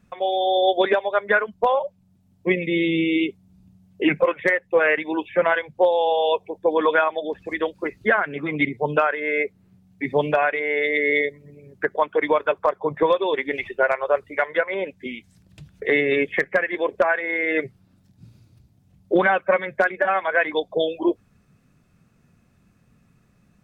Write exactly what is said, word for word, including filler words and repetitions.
vogliamo cambiare un po', quindi il progetto è rivoluzionare un po' tutto quello che avevamo costruito in questi anni, quindi rifondare, rifondare per quanto riguarda il parco giocatori, quindi ci saranno tanti cambiamenti e cercare di portare un'altra mentalità magari con, con un gruppo